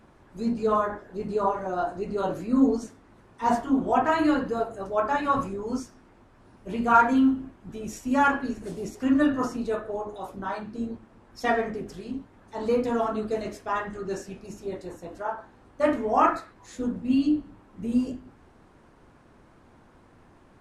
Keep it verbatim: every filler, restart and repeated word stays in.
with your with your uh, with your views as to what are your the, what are your views regarding the C R P, the Criminal Procedure Code of nineteen seventy-three, and later on you can expand to the C P C H, et cetera. That what should be the